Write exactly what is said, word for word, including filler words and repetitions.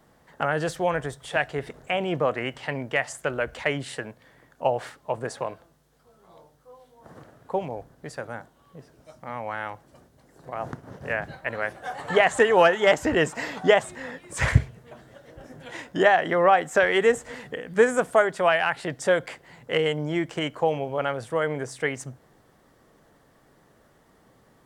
And I just wanted to check if anybody can guess the location of, of this one. Cornwall. Cornwall. Who said that? Oh, wow. Well, yeah, anyway. Yes, it was. Yes, it is. Yes. Yeah, you're right. So it is. This is a photo I actually took in Newquay, Cornwall, when I was roaming the streets